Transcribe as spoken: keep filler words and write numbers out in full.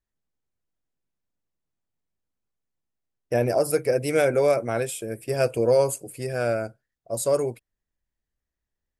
يعني قصدك قديمة اللي هو معلش فيها تراث وفيها آثار وكده.